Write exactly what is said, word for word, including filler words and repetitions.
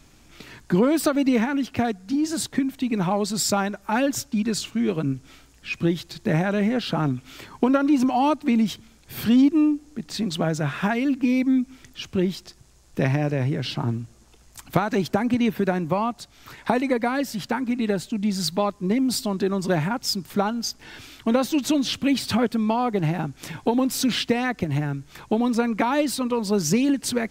Größer wird die Herrlichkeit dieses künftigen Hauses sein als die des früheren, spricht der Herr der Herrscher. Und an diesem Ort will ich Frieden bzw. Heil geben, spricht der Herr der Herrscher. Vater, ich danke dir für dein Wort. Heiliger Geist, ich danke dir, dass du dieses Wort nimmst und in unsere Herzen pflanzt und dass du zu uns sprichst heute Morgen, Herr, um uns zu stärken, Herr, um unseren Geist und unsere Seele zu erkennen,